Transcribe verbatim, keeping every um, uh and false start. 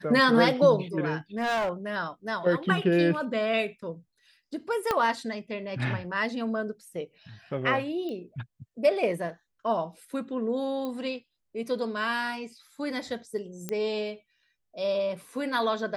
Então, não, não é gôndola. Não, não, não. É um barquinho aberto. Depois eu acho na internet uma imagem, eu mando para você. Tá Aí, beleza. Ó, fui pro Louvre e tudo mais. Fui na Champs-Élysées. É, fui na loja da